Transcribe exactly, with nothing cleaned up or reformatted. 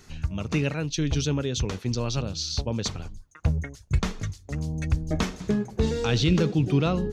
Martí Garrancho i Josep Maria Soler. Fins aleshores, bon vespre. Agenda cultural